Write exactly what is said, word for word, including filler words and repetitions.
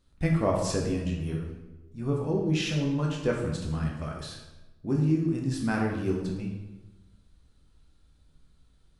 "Pencroft," said the engineer, "you have always shown much deference to my advice. Will you, in this matter, yield to me?"